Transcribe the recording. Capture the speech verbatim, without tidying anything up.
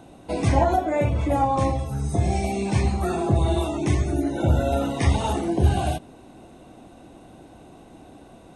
Celebrate, y'all.